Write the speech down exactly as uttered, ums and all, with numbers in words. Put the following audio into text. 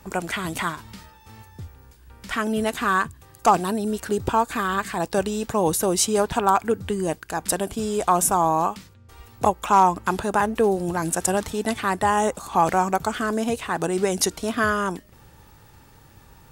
รำคาญค่ะทางนี้นะคะก่อนหน้านี้มีคลิปพ่อค้าขายลอตเตอรี่โผล่โซเชียลทะเลาะดุเดือดกับเจ้าหน้าที่อส.ปกครองอำเภอบ้านดุงหลังจากเจ้าหน้าที่นะคะได้ขอร้องแล้วก็ห้ามไม่ให้ขายบริเวณจุดที่ห้าม